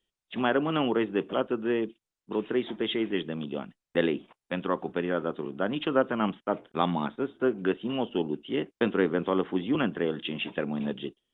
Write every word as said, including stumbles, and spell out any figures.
și mai rămâne un rest de plată de vreo trei sute șaizeci de milioane de lei pentru acoperirea datorilor. Dar niciodată n-am stat la masă să găsim o soluție pentru o eventuală fuziune între Elcen și Termoenergetic.